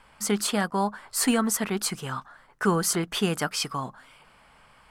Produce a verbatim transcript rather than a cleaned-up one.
옷을 취하고 수염서를 죽여 그 옷을 피에 적시고